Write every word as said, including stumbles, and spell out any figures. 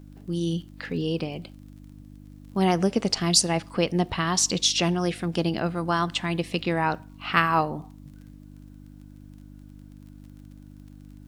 we created. When I look at the times that I've quit in the past, it's generally from getting overwhelmed trying to figure out how.